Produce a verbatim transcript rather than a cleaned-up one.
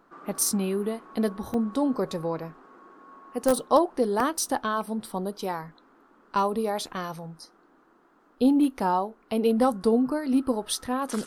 Het sneeuwde en het begon donker te worden. Het was ook de laatste avond van het jaar, oudejaarsavond. In die kou en in dat donker liep er op straat een